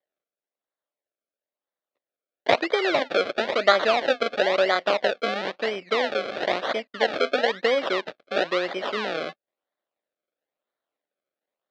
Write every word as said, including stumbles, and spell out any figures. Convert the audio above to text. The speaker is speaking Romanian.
Capitolul acesta se bazează pe cele relatate în Matei douăzeci și șase, versetele douăzeci la douăzeci și nouă.